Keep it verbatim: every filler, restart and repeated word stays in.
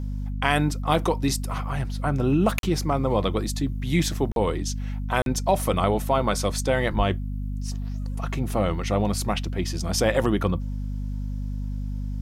And I've got these, I am I'm the luckiest man in the world. I've got these two beautiful boys. And often I will find myself staring at my fucking phone, which I want to smash to pieces. And I say it every week on the